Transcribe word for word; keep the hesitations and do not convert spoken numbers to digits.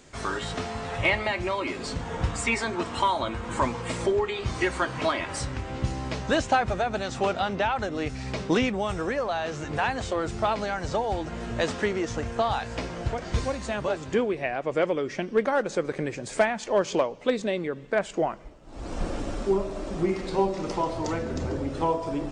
and magnolias, seasoned with pollen from forty different plants. This type of evidence would undoubtedly lead one to realize that dinosaurs probably aren't as old as previously thought. What, what examples but, do we have of evolution, regardless of the conditions, fast or slow? Please name your best one. Well, we talk to the fossil record, right? We talk to the